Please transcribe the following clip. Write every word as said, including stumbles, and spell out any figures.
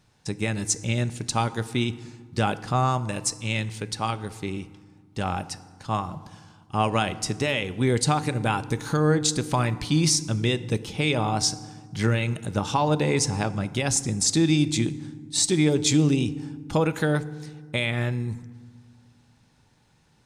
Again, it's ann photography dot com. That's ann photography dot com. All right, today we are talking about the courage to find peace amid the chaos during the holidays. I have my guest in studio, Ju studio Julie Podaker, and